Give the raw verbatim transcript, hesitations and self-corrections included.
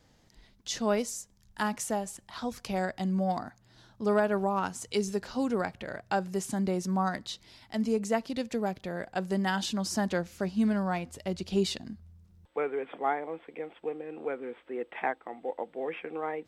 Choice, access, healthcare, and more. Loretta Ross is the co-director of This Sunday's March and the executive director of the National Center for Human Rights Education. Whether it's violence against women, whether it's the attack on bo- abortion rights,